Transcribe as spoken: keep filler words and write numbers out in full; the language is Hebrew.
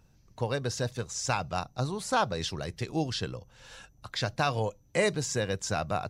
קורא בספר סבא, אז הוא סבא, יש אולי תיאור שלו. כשאתה רואה בסרט סבא,